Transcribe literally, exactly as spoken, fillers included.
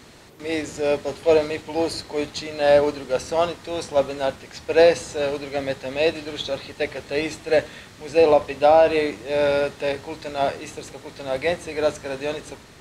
Mi iz platforme Mi Plus koju čine udruga Sonitus, Labin Art Express, udruga Metamedi, Društvo arhitekata Istre, Muzej Lapidari, te kulturna, Istarska kulturna agencija i Gradska radionica